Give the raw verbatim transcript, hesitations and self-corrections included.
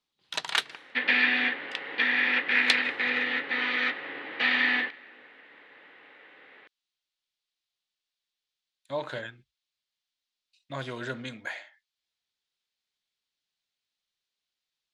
OK，那就认命呗。